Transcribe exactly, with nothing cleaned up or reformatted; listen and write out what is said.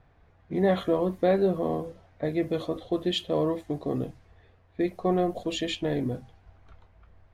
این اخلاقات بده ها. اگه بخواد خودش تعارف میکنه. فکر کنم خوشش نیومد.